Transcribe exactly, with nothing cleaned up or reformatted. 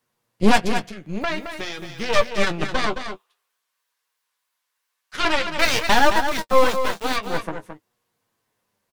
He had to, to make them get in the boat. Could it be? All these stories were from